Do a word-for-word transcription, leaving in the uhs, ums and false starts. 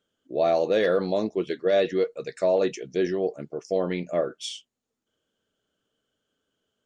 While there, Monk was a graduate of the College of Visual and Performing Arts.